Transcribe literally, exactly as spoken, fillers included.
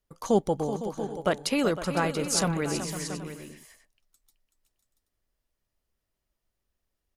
culpable, but Taylor provided some relief.